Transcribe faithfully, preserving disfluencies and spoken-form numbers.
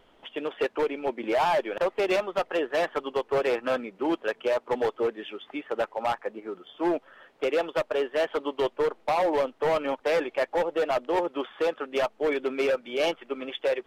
no setor imobiliário. Então teremos a presença do doutor Hernani Dutra, que é promotor de justiça da comarca de Rio do Sul. Teremos a presença do doutor Paulo Antônio Telli, que é coordenador do Centro de Apoio do Meio Ambiente do Ministério